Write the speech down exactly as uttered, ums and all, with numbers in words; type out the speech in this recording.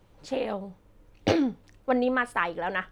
เชล วันนี้มาสายอีกแล้วนะ